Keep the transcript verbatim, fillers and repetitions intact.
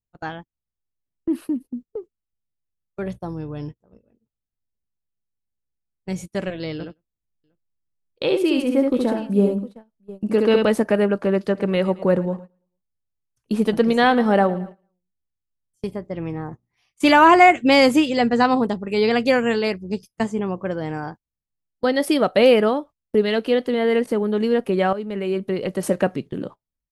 Total. Pero está muy bueno, está muy bueno. Necesito releerlo. Eh, sí, sí se escucha bien. Y creo que me puedes sacar del bloqueo lector que me dejó Cuervo. Y si está terminada, mejor aún. Sí, está terminada. Si la vas a leer, me decís y la empezamos juntas, porque yo que la quiero releer, porque es que casi no me acuerdo de nada. Bueno, sí va, pero primero quiero terminar de leer el segundo libro, que ya hoy me leí el, pri- el tercer capítulo.